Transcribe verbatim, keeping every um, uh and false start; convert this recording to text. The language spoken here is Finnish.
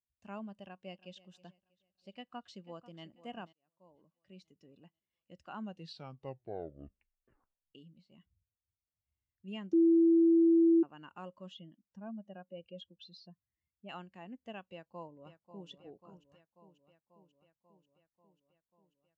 traumaterapiakeskusta sekä kaksivuotinen terapiakoulu kristityille, jotka ammatissaan tapaavat ihmisiä. Viantavana Al-Koshin traumaterapiakeskuksessa ja on käynyt terapiakoulua kuusi kuukautta.